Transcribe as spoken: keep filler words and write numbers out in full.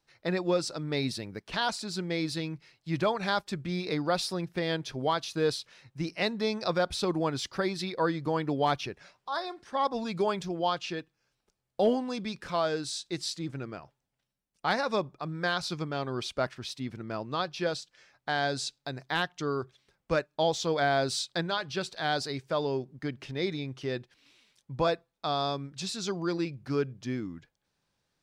and it was amazing. The cast is amazing. You don't have to be a wrestling fan to watch this. The ending of episode one is crazy. Are you going to watch it? I am probably going to watch it only because it's Stephen Amell. I have a, a massive amount of respect for Stephen Amell, not just as an actor, but also as, and not just as a fellow good Canadian kid, but um, just as a really good dude.